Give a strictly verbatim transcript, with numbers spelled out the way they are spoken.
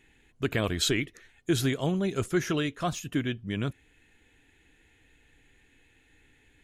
The county seat is the only officially constituted municipality